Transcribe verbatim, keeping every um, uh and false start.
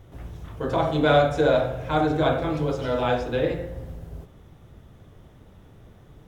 We're talking about uh, how does God come to us in our lives today.